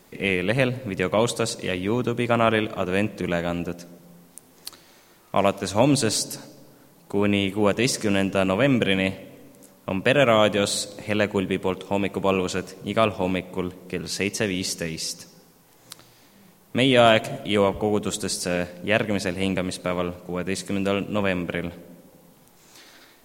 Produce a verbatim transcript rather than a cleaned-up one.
e-lehel, videokaustas ja YouTube'i kanalil adventülekanded. Alates homsest kuni kuueteistkümnenda novembrini on Pereraadios Helle Kulbi poolt hommikupalvused igal hommikul kell seitse viisteist. Meie aeg jõuab kogudustesse järgmisel hingamispäeval kuueteistkümnendal novembril.